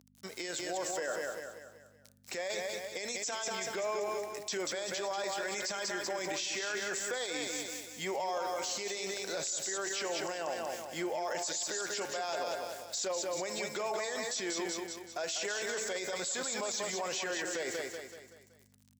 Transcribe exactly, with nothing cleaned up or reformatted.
is warfare. Okay? Anytime you go to evangelize or anytime you're going to share your faith, you are hitting a spiritual realm. You are, it's a spiritual battle. So when you go into uh, sharing your faith, I'm assuming most of you want to share your faith.